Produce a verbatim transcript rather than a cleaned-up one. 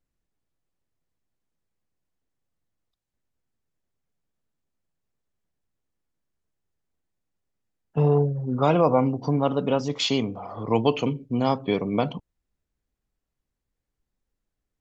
Ee, Galiba ben bu konularda birazcık şeyim, robotum. Ne yapıyorum ben?